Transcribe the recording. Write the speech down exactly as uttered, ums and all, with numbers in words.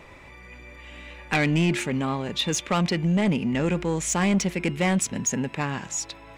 Our need for knowledge has prompted many notable scientific advancements in the past,